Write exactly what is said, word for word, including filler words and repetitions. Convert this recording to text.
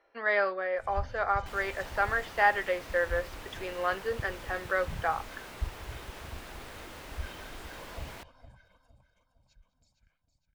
Railway also operate a summer Saturday service between London and Pembroke Dock.